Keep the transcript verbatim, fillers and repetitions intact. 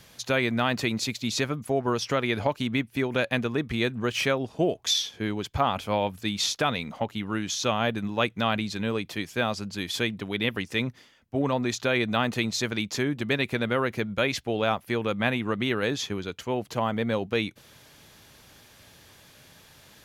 Day in nineteen sixty-seven, former Australian hockey midfielder and Olympian Rochelle Hawkes, who was part of the stunning Hockey Roos side in the late nineties and early two thousands who seemed to win everything. Born on this day in nineteen seventy-two, Dominican-American baseball outfielder Manny Ramirez, who was a twelve-time M L B